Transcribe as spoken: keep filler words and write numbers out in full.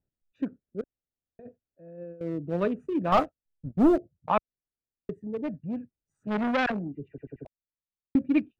çıktı. Eee, dolayısıyla bu resimde de bir serüven geçiyor. Empirik